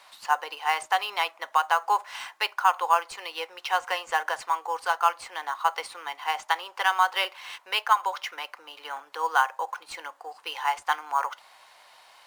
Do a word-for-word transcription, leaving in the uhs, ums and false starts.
Ցաբերի Հայաստանի այդ նպատակով պետքարտուղարությունը եւ միջազգային զարգացման գործակալությունը նախատեսում են Հայաստանին տրամադրել մեկ կόμma մեկ միլիոն դոլար օգնությունը կուղղվի Հայաստանում առողջ